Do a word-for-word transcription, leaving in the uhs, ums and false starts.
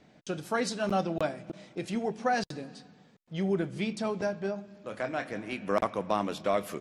So to phrase it another way, if you were president, you would have vetoed that bill? Look, I'm not going to eat Barack Obama's dog food.